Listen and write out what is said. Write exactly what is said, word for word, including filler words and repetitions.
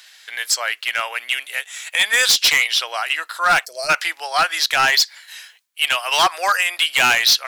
And it's like, you know, and you and it has changed a lot. You're correct. A lot of people, a lot of these guys, you know, a lot more indie guys